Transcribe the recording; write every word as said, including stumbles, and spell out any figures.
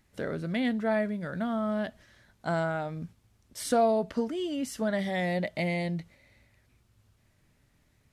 there was a man driving or not. Um, so police went ahead and